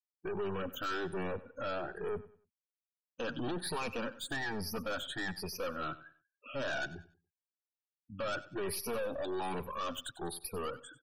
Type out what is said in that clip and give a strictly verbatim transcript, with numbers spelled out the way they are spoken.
that we went through that uh, it, it looks like it stands the best chance it's ever had, but there's still a lot of obstacles to it.